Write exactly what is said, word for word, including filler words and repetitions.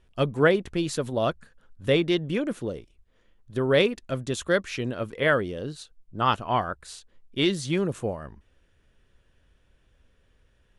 A great piece of luck, they did beautifully. The rate of description of areas, not arcs, is uniform.